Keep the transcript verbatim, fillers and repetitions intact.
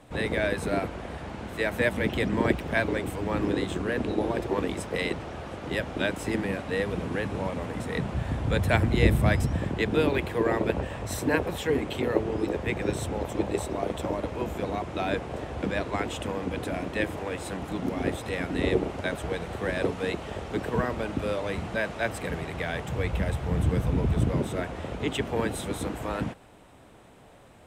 There goes uh, South African Mike paddling for one with his red light on his head. Yep, that's him out there with a red light on his head. But um, yeah, folks, yeah, Burley Currumbin, snapper through to Kirra will be the pick of the spots with this low tide. It will fill up though about lunchtime, but uh, definitely some good waves down there. That's where the crowd will be. But Currumbin, Burley, that, that's going to be the go. Tweed Coast Point's worth a look as well. So hit your points for some fun.